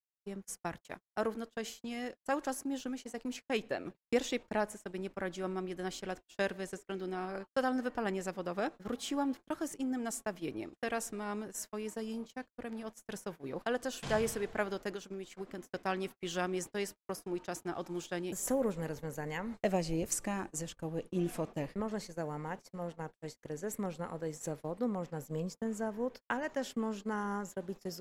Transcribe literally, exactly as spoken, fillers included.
wsparcia, a równocześnie cały czas mierzymy się z jakimś hejtem. W pierwszej pracy sobie nie poradziłam, mam jedenaście lat przerwy ze względu na totalne wypalenie zawodowe. Wróciłam trochę z innym nastawieniem. Teraz mam swoje zajęcia, które mnie odstresowują, ale też daję sobie prawo do tego, żeby mieć weekend totalnie w piżamie. To jest po prostu mój czas na odmurzenie. Są różne rozwiązania. Ewa Ziejewska ze szkoły Infotech. Można się załamać, można przejść kryzys, można odejść z zawodu, można zmienić ten zawód, ale też można zrobić coś